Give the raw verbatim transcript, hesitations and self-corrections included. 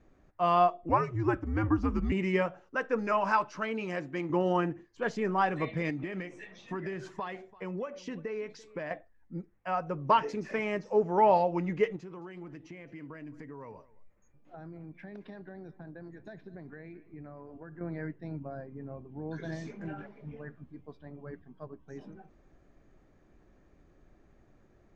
Uh, why don't you let the members of the media, let them know how training has been going, especially in light of a pandemic, for this fight, and what should they expect, uh, the boxing fans overall, when you get into the ring with the champion, Brandon Figueroa? I mean, training camp during this pandemic, it's actually been great. You know, we're doing everything by, you know, the rules and everything, staying away from people, staying away from public places.